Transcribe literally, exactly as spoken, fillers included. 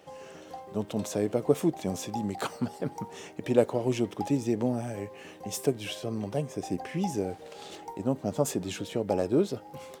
dont on ne savait pas quoi foutre. Et on s'est dit, mais quand même... Et puis la Croix-Rouge de l'autre côté, ils disaient, bon, hein, les stocks de chaussures de montagne, ça s'épuise. Et donc maintenant, c'est des chaussures baladeuses.